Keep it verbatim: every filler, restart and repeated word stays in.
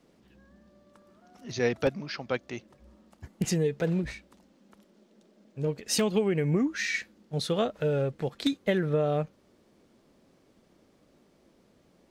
J'avais pas de mouche empaquetée. Tu n'avais pas de mouche. Donc, si on trouve une mouche, on saura euh, pour qui elle va.